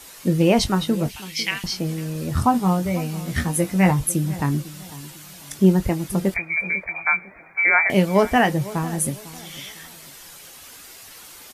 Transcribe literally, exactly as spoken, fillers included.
ויש משהו בפרשה שיכול מאוד לחזק ולהעצים אותנו. אם אתם רוצות את ערות על הדבר הזה.